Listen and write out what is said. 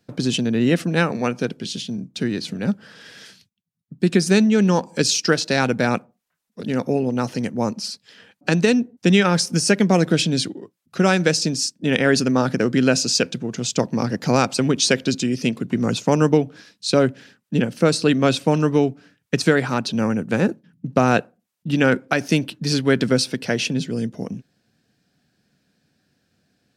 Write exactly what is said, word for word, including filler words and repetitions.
position in a year from now and one third position two years from now. Because then you're not as stressed out about, you know, all or nothing at once. And then, then you ask, the second part of the question is, could I invest in, you know, areas of the market that would be less susceptible to a stock market collapse? And which sectors do you think would be most vulnerable? So, you know, firstly, most vulnerable, it's very hard to know in advance. But, you know, I think this is where diversification is really important.